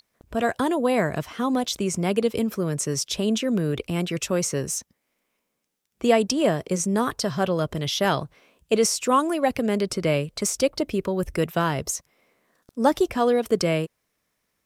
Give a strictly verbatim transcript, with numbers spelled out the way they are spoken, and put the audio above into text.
but are unaware of how much these negative influences change your mood and your choices. The idea is not to huddle up in a shell. It is strongly recommended today to stick to people with good vibes. Lucky color of the day